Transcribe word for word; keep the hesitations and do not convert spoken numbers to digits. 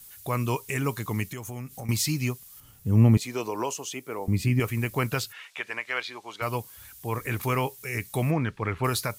cuando él lo que cometió fue un homicidio, un homicidio doloso, sí, pero homicidio a fin de cuentas, que tenía que haber sido juzgado por el fuero eh, común, por el fuero estatal.